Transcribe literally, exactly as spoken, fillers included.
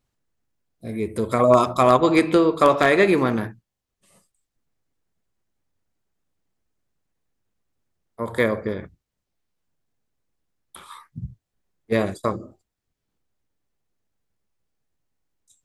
Kayak gitu. Kalau kalau aku gitu, kalau Kak Ega gimana? Oke, oke. Ya, so.